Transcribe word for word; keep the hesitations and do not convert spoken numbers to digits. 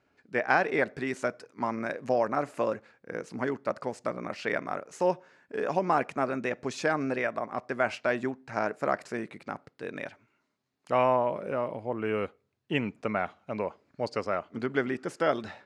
Det är elpriset man varnar för eh, som har gjort att kostnaderna skenar. Så eh, har marknaden det på känn redan att det värsta är gjort här, för aktien gick ju knappt eh, ner. Ja, jag håller ju inte med ändå, måste jag säga. Men du blev lite ställd.